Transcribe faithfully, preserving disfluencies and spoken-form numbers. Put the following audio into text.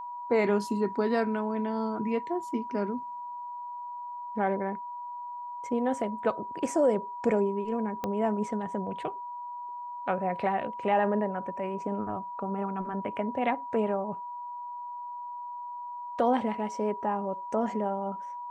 Pero si se puede llevar una buena dieta, sí, claro. Claro, claro. Sí, no sé. co- Eso de prohibir una comida a mí se me hace mucho. O sea, cla- claramente no te estoy diciendo comer una manteca entera, pero todas las galletas o todos los